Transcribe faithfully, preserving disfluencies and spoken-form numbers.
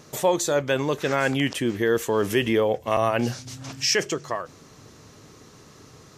Folks, I've been looking on YouTube here for a video on shifter cart.